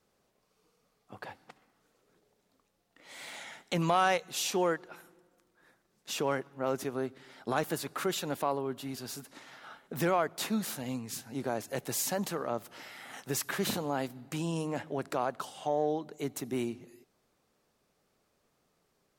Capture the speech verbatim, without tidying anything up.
Okay. In my short, short, relatively, life as a Christian, a follower of Jesus, there are two things, you guys, at the center of this Christian life being what God called it to be.